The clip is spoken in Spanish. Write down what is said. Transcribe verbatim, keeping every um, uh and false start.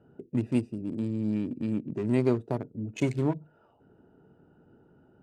difícil y, y te tiene que gustar muchísimo.